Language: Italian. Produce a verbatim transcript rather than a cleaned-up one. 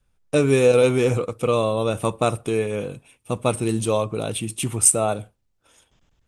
È vero, è vero, però vabbè, fa parte, fa parte del gioco, dai, ci, ci può stare.